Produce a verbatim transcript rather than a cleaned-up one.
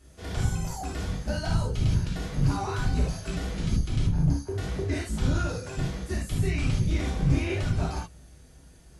Hello, how are you? It's good to see you here.